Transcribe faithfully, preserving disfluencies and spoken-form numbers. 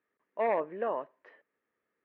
avlat